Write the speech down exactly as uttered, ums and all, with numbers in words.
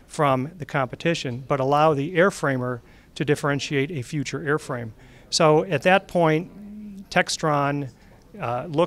from the competition, but allow the airframer to differentiate a future airframe. So at that point, Textron uh, looked